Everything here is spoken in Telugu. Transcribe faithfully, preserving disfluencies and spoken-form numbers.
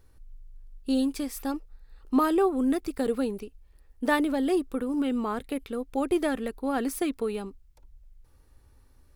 ఏం చేస్తాం, మాలో ఉన్నతి కరువైంది, దానివల్ల ఇప్పుడు మేం మార్కెట్లో పోటీదారులకు అలుసైపోయాం.